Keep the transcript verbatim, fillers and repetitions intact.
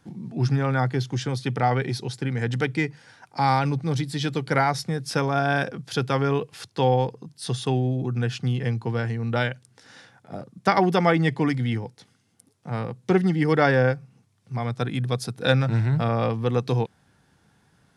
už měl nějaké zkušenosti právě i s ostrými hatchbacky a nutno říci, že to krásně celé přetavil v to, co jsou dnešní enkové Hyundai. Ta auta mají několik výhod. První výhoda je, máme tady i dvacet N, mm-hmm. vedle toho